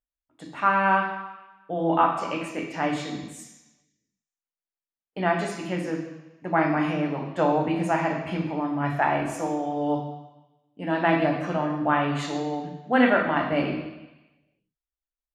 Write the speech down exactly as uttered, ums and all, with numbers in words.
to par or up to expectations. You know, just because of the way my hair looked, or because I had a pimple on my face, or, you know, maybe I put on weight, or whatever it might be.